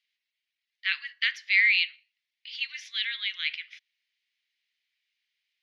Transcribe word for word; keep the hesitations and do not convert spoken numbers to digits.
That was that's very. He was literally like in.